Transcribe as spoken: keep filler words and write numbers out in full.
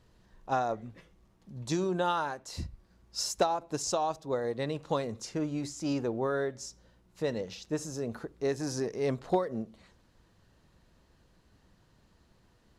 Um, do not stop the software at any point until you see the words finish. This is, inc this is important.